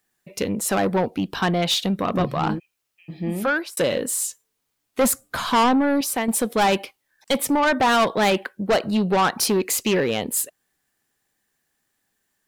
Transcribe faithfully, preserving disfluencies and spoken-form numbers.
and so I won't be punished and blah, blah, mm-hmm. blah. Mm-hmm. Versus this calmer sense of like, it's more about like what you want to experience.